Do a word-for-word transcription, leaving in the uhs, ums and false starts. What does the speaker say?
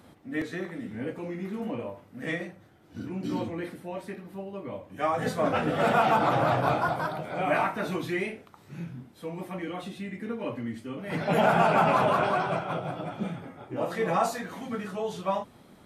Nee, zeker niet. Nee, dat kom je niet zomaar op. Nee. De bloemtoren zo ligt de voorzitter bijvoorbeeld ook op. Ja, dat is waar. Ja. Maar als ik dat zo zie, sommige van die rosjes hier die kunnen ook wel op de lijst, toch? Nee. Wat ging hartstikke goed met die grote wand.